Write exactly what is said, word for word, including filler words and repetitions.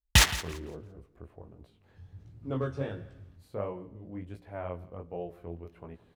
for the order of performance. Number ten. So we just have a bowl filled with twenty